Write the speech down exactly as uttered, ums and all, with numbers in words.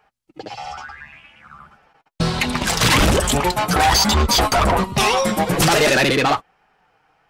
别别别别别别别别